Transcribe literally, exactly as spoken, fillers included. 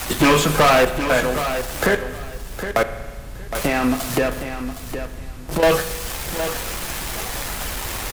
It's no surprise, no title. Surprise. Cam Def Book. Book.